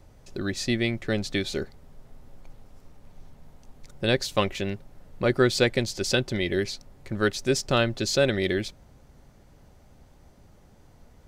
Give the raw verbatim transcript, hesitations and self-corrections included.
to the receiving transducer. The next function, microseconds to centimeters, converts this time to centimeters